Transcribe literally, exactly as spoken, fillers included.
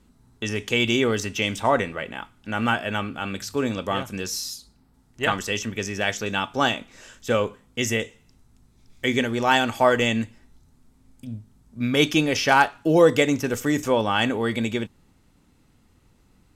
is it K D or is it James Harden right now? And I'm not, and I'm I'm excluding LeBron yeah. from this yeah. conversation because he's actually not playing. So is it? Are you going to rely on Harden making a shot or getting to the free throw line, or are you going to give it